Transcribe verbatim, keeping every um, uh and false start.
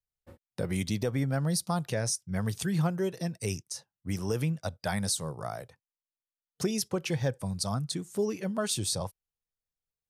W D W Memories Podcast, Memory three hundred eight, Reliving a Dinosaur Ride. Please put your headphones on to fully immerse yourself